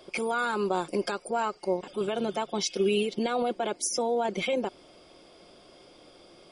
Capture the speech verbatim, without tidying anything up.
Quilamba, em Cacoaco, o governo está a construir, não é para pessoa de renda.